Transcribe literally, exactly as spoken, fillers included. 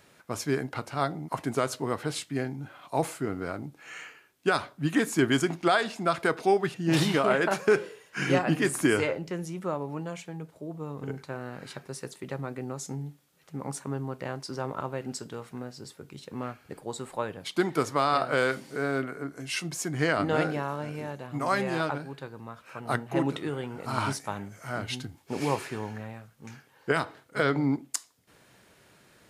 was wir in ein paar Tagen auf den Salzburger Festspielen aufführen werden. Ja, wie geht's dir? Wir sind gleich nach der Probe hier hingeeilt. Ja, wie geht's dir? Sehr intensive, aber wunderschöne Probe. Und äh, ich habe das jetzt wieder mal genossen, mit dem Ensemble Modern zusammenarbeiten zu dürfen. Es ist wirklich immer eine große Freude. Stimmt, das war ja. äh, äh, schon ein bisschen her. Neun ne? Jahre her, da haben Neun wir Jahre. Aguta gemacht von Aguta. Helmut Oehring in ah, Wiesbaden. Ah, mhm. Stimmt. Eine Uraufführung, ja, ja. Mhm. Ja, ähm,